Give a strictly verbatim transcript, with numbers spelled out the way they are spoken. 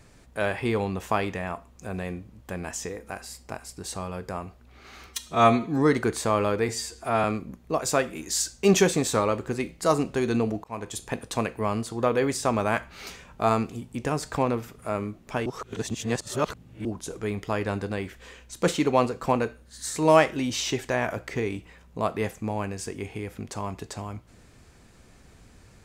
uh, here on the fade out, and then then that's it. That's that's the solo done. Um, really good solo. This, um, like I say, it's interesting solo because it doesn't do the normal kind of just pentatonic runs, although there is some of that. Um, he, he does kind of um, pay chords that are being played underneath, especially the ones that kind of slightly shift out of key, like the F minors that you hear from time to time.